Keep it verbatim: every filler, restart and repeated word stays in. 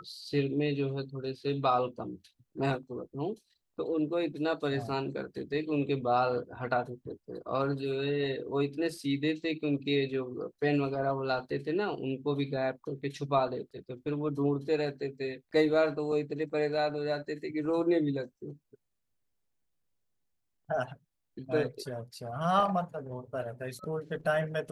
सिर में जो है थोड़े से बाल कम थे, मैं आपको बताऊं। तो उनको इतना हाँ। परेशान करते थे कि उनके बाल हटा देते थे, और जो है वो इतने सीधे थे कि उनके जो पेन वगैरह वो लाते थे ना, उनको भी गायब करके छुपा देते थे। फिर वो ढूंढते रहते थे, कई बार तो वो इतने परेशान हो जाते थे कि रोने भी लगते थे। तो अच्छा अच्छा, हाँ मतलब होता रहता है स्कूल के टाइम में, तो